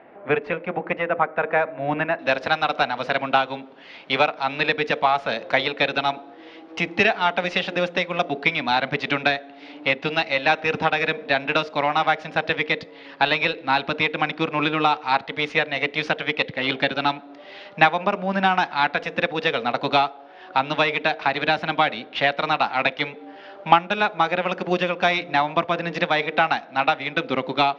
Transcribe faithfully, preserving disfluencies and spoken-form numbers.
Virtual Q book ചെയ്ത ഭക്തർക്ക് മൂന്നിന് ദർശനം നടത്താൻ അവസരമുണ്ടാകും. ഇവർ അന്ന് ലഭിച്ച പാസ് കയ്യിൽ കരുതണം. ചിത്തിര ആട്ടവിശേഷ ദിവസത്തേക്കുള്ള ബുക്കിംഗും ആരംഭിച്ചിട്ടുണ്ട്. എത്തുന്ന എല്ലാ തീർത്ഥാടകരും രണ്ട് ഡോസ് കൊറോണ വാക്സിൻ സർട്ടിഫിക്കറ്റ് അല്ലെങ്കിൽ നാൽപ്പത്തിയെട്ട് മണിക്കൂറിനുള്ളിലുള്ള R T P C R negative certificate കയ്യിൽ കരുതണം. നവംബർ മൂന്നിനാണ് ആട്ടചിത്തിര പൂജകൾ നടക്കുക. അന്ന് വൈകിട്ട് ഹരിവരാസനം പാടി ക്ഷേത്രനട അടയ്ക്കും. മണ്ഡല മകരവിളക്ക് പൂജകൾക്കായി നവംബർ പതിനഞ്ചിന് വൈകിട്ടാണ് നട വീണ്ടും തുറക്കുക.